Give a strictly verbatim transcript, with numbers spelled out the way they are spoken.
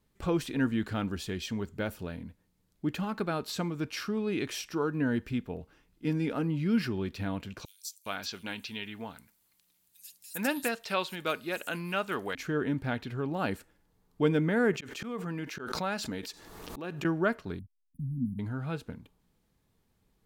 post-interview conversation with Beth Lane, we talk about some of the truly extraordinary people in the unusually talented class of nineteen eighty-one. And then Beth tells me about yet another way Trier impacted her life when the marriage of two of her New Trier classmates led directly to her husband.